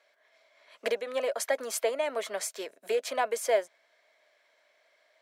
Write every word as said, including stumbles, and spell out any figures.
Kdyby měli ostatní stejné možnosti, většina by se